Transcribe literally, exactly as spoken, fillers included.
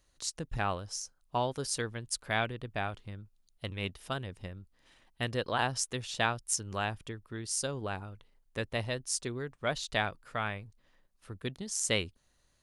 reached the palace, all the servants crowded about him and made fun of him, and at last their shouts and laughter grew so loud that the head steward rushed out crying, "For goodness' sake,